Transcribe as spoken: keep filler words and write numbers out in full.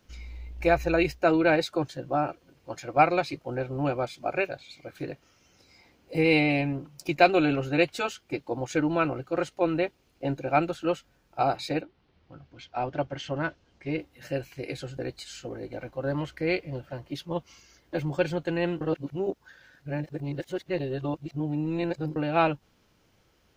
que hace la dictadura es conservar, conservarlas y poner nuevas barreras, se refiere, eh, quitándole los derechos que como ser humano le corresponde, entregándoselos a ser, bueno, pues a otra persona que ejerce esos derechos sobre ella. Recordemos que en el franquismo las mujeres no tienen legal